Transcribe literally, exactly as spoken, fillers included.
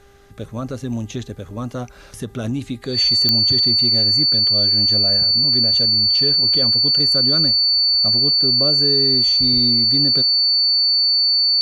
Performanța se muncește, performanța se planifică și se muncește în fiecare zi pentru a ajunge la ea. Nu vine așa din cer, ok, am făcut trei stadioane, am făcut baze și vine pe